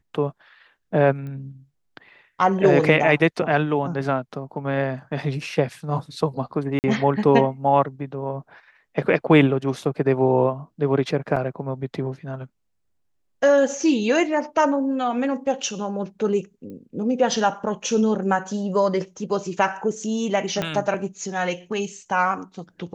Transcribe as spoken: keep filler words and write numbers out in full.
ehm, eh, che hai All'onda. detto è all'onda, Ah. esatto, come eh, gli chef, no? Insomma, così molto morbido. È, è quello giusto che devo, devo ricercare come obiettivo finale. Eh, sì, io in realtà non, a me non piacciono molto le, non mi piace l'approccio normativo del tipo si fa così, la ricetta Mm, tradizionale è questa, sotto